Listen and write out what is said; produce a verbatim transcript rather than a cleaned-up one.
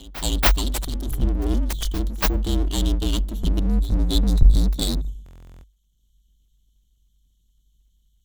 Qualitätskette von Word stellt zudem eine direkte Verbindung zum Windows N T.